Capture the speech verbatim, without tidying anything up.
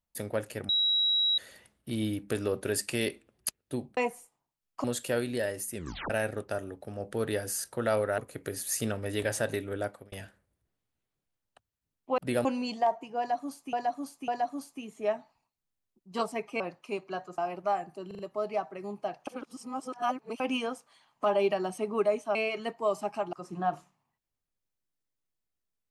en cualquier momento. Y pues lo otro es que tú, Pues, digamos, ¿qué habilidades tienes para derrotarlo? ¿Cómo podrías colaborar? Porque pues si no me llega a salir lo de la comida. pues Digamos, con mi látigo de la justicia, la justicia, la justicia, yo sé que a ver qué plato es la verdad, entonces le podría preguntar qué frutos no son mis preferidos para ir a la segura y saber que le puedo sacar la cocinar.